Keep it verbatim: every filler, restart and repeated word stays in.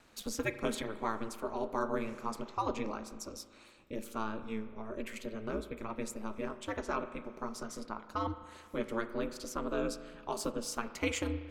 specific posting requirements for all barbering and cosmetology licenses. If uh, you are interested in those, we can obviously help you out. Check us out at people processes dot com. We have direct links to some of those. Also, the citation